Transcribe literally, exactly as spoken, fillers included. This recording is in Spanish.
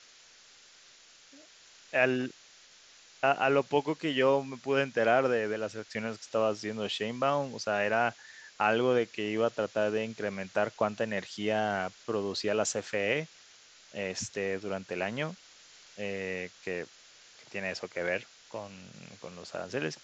Al, a, a lo poco que yo me pude enterar de, de las acciones que estaba haciendo Sheinbaum, o sea, era algo de que iba a tratar de incrementar cuánta energía producía la C F E este, durante el año, eh, que, que tiene eso que ver con, con los aranceles.